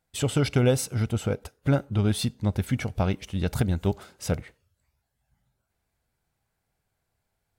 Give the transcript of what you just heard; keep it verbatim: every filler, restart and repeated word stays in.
Sur ce, je te laisse, je te souhaite plein de réussite dans tes futurs paris. Je te dis à très bientôt. Salut.